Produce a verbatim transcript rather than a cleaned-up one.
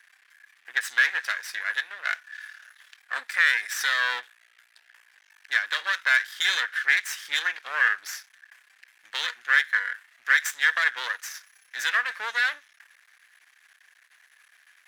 It gets magnetized here. I didn't know that. Okay, so yeah, don't want that. Healer creates healing orbs. Bullet breaker breaks nearby bullets. Is it on a cooldown?